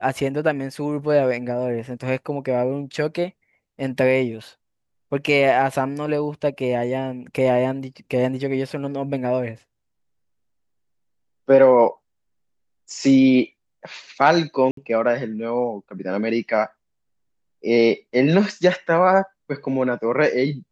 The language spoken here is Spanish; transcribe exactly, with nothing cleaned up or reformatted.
haciendo también su grupo de Vengadores. Entonces como que va a haber un choque entre ellos. Porque a Sam no le gusta que hayan, que hayan dicho, que hayan dicho que ellos son los nuevos Vengadores. Pero si Falcon, que ahora es el nuevo Capitán América, eh, él no ya estaba pues como en la torre, él